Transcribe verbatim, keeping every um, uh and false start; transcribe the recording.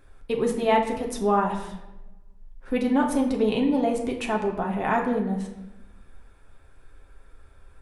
It was the advocate's wife, who did not seem to be in the least bit troubled by her ugliness.